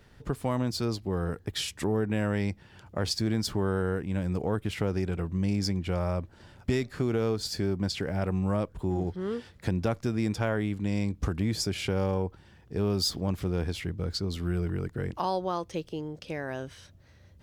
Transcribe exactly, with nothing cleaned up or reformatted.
Performances were extraordinary. Our students were, you know, in the orchestra. They did an amazing job. Big kudos to Mister Adam Rupp, who mm-hmm. conducted the entire evening, produced the show. It was one for the history books. It was really, really great. All while taking care of